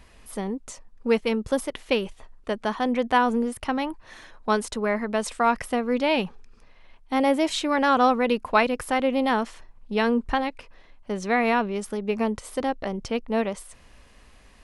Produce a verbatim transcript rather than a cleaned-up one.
Sent, with implicit faith that the hundred thousand is coming, wants to wear her best frocks every day. And as if she were not already quite excited enough, young Pennock has very obviously begun to sit up and take notice.